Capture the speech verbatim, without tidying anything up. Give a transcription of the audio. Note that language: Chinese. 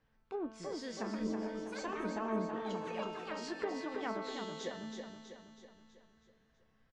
不只是商品，商品当然很重要，只是更重要的是人。